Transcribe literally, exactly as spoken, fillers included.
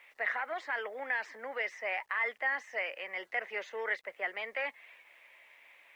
Despejados, algunas nubes eh, altas eh, en el tercio sur especialmente.